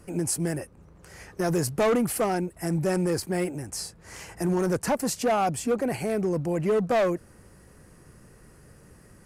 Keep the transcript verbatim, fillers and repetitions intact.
Maintenance minute. Now there's boating fun and then there's maintenance. And one of the toughest jobs you're going to handle aboard your boat